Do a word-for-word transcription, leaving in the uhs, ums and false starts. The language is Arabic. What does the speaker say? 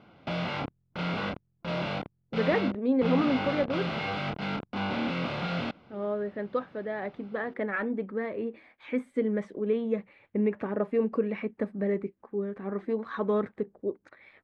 بجد مين اللي هم من كوريا دول؟ اه ده كان تحفة، ده اكيد بقى كان عندك بقى ايه، حس المسؤولية انك تعرفيهم كل حتة في بلدك وتعرفيهم حضارتك و...